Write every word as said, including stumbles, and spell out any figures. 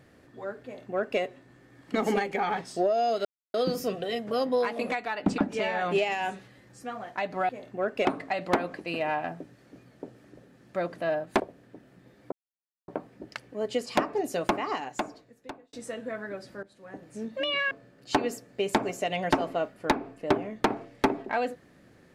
Work it. Work it. Oh my gosh. Whoa, those are some big bubbles. I think I got it too. Yeah. Yeah. Smell it. I broke it. Work it. I broke the, uh, broke the... Well, it just happened so fast. It's because she said whoever goes first wins. Mm-hmm. She was basically setting herself up for failure. I was...